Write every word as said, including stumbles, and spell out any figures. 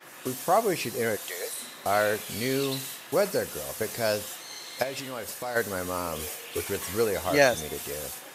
we probably should introduce our new weather girl because, as you know, I fired my mom, which was really hard yes. for me to do.